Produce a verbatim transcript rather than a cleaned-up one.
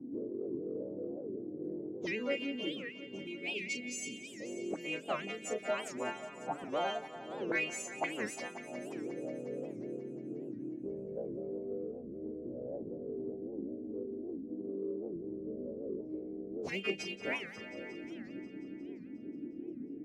You would be made to see the abundance of God's wealth, love, grace, and wisdom. Take a deep breath.